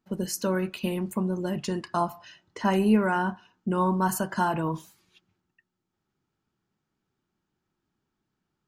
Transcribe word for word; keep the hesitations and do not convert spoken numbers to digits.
for the story came from the legend of Taira no Masakado.